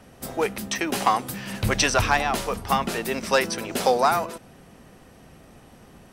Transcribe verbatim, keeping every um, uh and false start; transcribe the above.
Quick two pump, which is a high output pump. It inflates when you pull out.